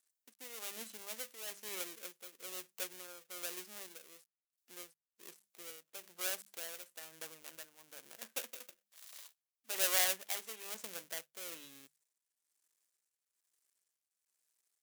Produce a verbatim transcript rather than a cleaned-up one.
Sí, buenísimo. Eso te iba a decir, el, el, te, el tecnofeudalismo y los, los este, tech bros que ahora están dominando el mundo, ¿no? Pero bueno, ahí seguimos en contacto y